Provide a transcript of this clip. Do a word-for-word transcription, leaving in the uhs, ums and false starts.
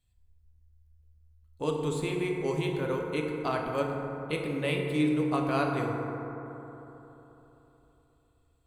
ਉਹ ਤੁਸੀਂ ਵੀ ਉਹੀ ਕਰੋ ਇੱਕ ਆਰਟਵਰਕ, ਇੱਕ ਨਈ ਚੀਜ਼ ਨੂੰ ਆਕਾਰ ਦਿਓ।